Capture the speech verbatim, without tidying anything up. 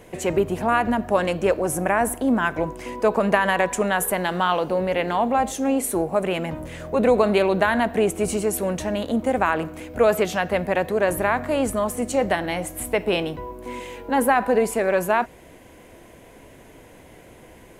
Će biti hladna, ponegdje uz mraz i maglu. Tokom dana računa se na malo do umjereno oblačno i suho vrijeme. U drugom dijelu dana pristići će sunčani intervali. Prosječna temperatura zraka iznosit će jedanaest stepeni. Na zapadu i sjeverozapadu